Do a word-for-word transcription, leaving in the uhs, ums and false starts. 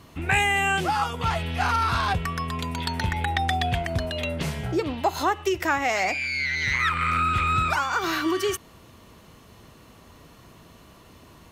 Man! Oh my God! ये बहुत तीखा है। आ, मुझे